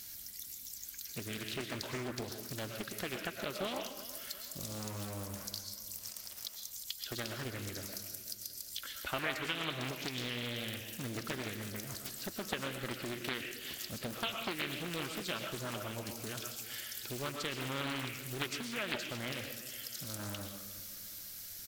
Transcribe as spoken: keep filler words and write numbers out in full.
그래서 이렇게 일단 고르고 그 다음 깨끗하게 닦아서 어, 저장을 하게 됩니다. 밤에 저장하는 방법 중에는 몇 가지가 있는데요. 첫 번째는 그렇게 이렇게 어떤 화학적인 성분을 쓰지 않고서 하는 방법이 있고요. 두 번째로는 물에 첨가하기 전에 어,